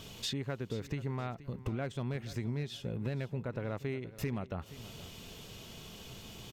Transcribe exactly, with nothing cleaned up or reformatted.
είχατε το ευτύχημα, τουλάχιστον μέχρι στιγμής δεν έχουν καταγραφεί θύματα.